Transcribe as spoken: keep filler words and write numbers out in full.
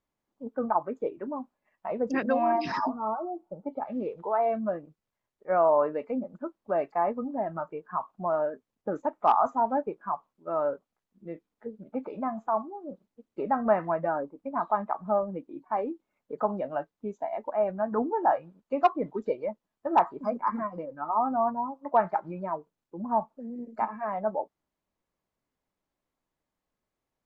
Tương đồng với chị, đúng không? Nãy giờ chị Dạ đúng rồi. nghe Thảo nói những cái trải nghiệm của em mình, rồi về cái nhận thức về cái vấn đề mà việc học mà từ sách vở so với việc học ờ, việc cái, những cái kỹ năng sống, cái kỹ năng mềm ngoài đời thì cái nào quan trọng hơn, thì chị thấy, chị công nhận là chia sẻ của em nó đúng với lại cái góc nhìn của chị á, tức là chị thấy cả hai đều nó nó nó nó quan trọng như nhau, đúng không? Ừ. Cả hai nó bổ